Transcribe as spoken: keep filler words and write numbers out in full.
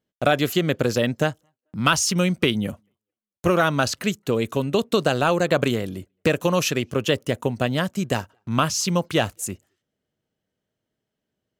Radio Fiemme presenta Massimo Impegno, programma scritto e condotto da Laura Gabrielli per conoscere i progetti accompagnati da Massimo Piazzi.